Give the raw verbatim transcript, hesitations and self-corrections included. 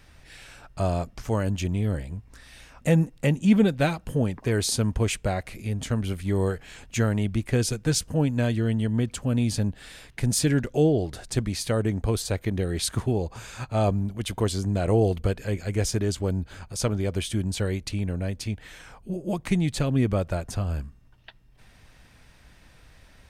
uh, for engineering. And and even at that point, there's some pushback in terms of your journey, because at this point now you're in your mid-twenties and considered old to be starting post-secondary school, um, which of course isn't that old, but I, I guess it is when some of the other students are eighteen or nineteen. What can you tell me about that time?